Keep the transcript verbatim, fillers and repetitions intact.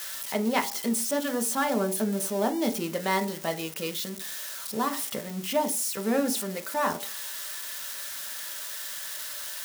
And yet, instead of the silence and the solemnity demanded by the occasion, laughter and jests arose from the crowd.